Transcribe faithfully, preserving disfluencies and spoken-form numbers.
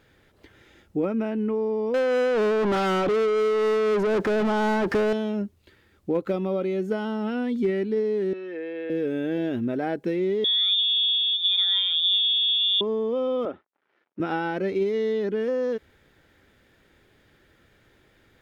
ወመኑ ማሪ ዘከማከ ወከመ ወሬዛ የል መላተይ ማረኢር